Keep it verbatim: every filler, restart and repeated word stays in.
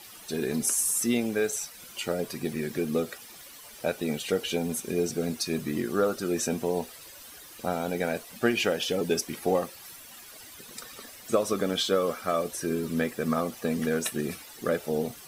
in seeing this, try to give you a good look at the instructions. It is going to be relatively simple, uh, and again, I'm pretty sure I showed this before. It's also going to show how to make the mount thing. There's the rifle